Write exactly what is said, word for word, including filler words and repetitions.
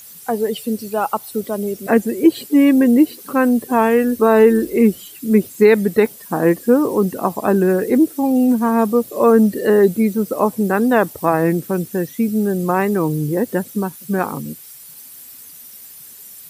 Also ich finde sie da absolut daneben. Also ich nehme nicht dran teil, weil ich mich sehr bedeckt halte und auch alle Impfungen habe. Und äh, dieses Aufeinanderprallen von verschiedenen Meinungen hier, das macht mir Angst.